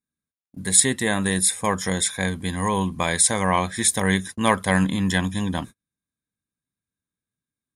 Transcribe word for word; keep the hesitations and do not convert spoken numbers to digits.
The city and its fortress have been ruled by several historic northern Indian kingdoms.